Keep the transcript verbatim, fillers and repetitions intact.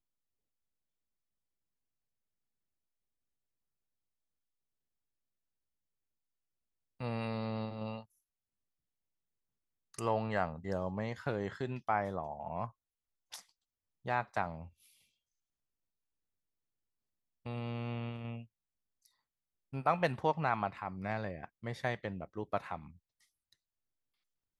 อืมลงอย่างเดียวไม่เคยขึ้นไปหรอยากจังอืมมันต้องเป็นพวกนามธรรมแน่เลยอะไม่ใช่เป็นแบบรูปธรรม